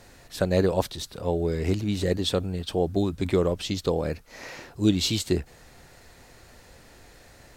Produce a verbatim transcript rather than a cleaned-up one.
Sådan er det oftest, og øh, heldigvis er det sådan, jeg tror, boet blev gjort op sidste år, at ude de sidste